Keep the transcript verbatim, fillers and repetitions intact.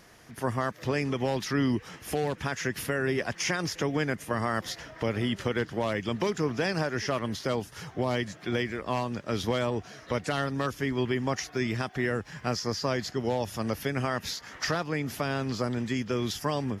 for Harp, playing the ball through for Patrick Ferry, a chance to win it for Harps, but he put it wide. Lambuto then had a shot himself wide later on as well, but Darren Murphy will be much the happier as the sides go off, and the Finn Harps travelling fans and indeed those from